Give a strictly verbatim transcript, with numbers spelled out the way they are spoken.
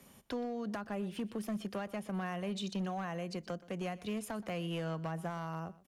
Tu, dacă ai fi pus în situația să mai alegi din nou, ai alege tot pediatrie sau te-ai baza